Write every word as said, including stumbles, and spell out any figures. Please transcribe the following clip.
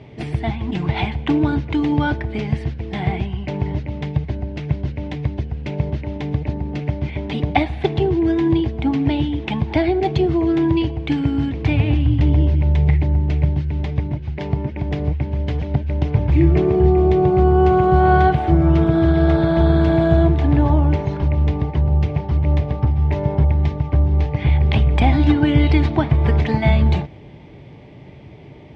saying you have to want to walk this line. The effort you will need to make and time that you will need to take. You